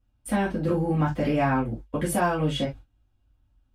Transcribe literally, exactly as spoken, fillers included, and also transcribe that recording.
druhů materiálů od záložek,